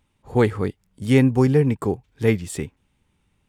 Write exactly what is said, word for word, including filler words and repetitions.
ꯍꯣꯏ ꯍꯣꯏ ꯌꯦꯟ ꯕꯣꯏꯂꯔꯅꯤꯀꯣ ꯂꯩꯔꯤꯁꯦ꯫